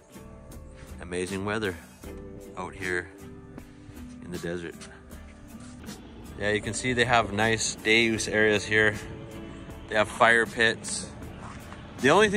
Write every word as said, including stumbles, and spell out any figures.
Amazing weather out here in the desert. Yeah, you can see they have nice day use areas here. They have fire pits. The only thing